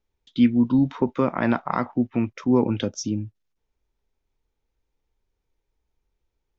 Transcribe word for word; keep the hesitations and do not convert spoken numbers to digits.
die Voodoo-Puppe einer Akupunktur unterziehen.